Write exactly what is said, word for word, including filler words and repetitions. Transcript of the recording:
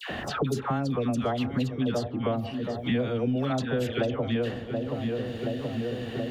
zu bezahlen, sondern sagen, ich möchte mir das über mehrere Monate, vielleicht auch mehrere, vielleicht auch mehrere, vielleicht auch mehrere, vielleicht